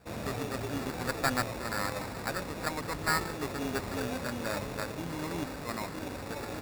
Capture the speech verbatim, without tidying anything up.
di povertà nazionale. Adesso stiamo tornando, lo stanno investendo in tendenza, diminuiscono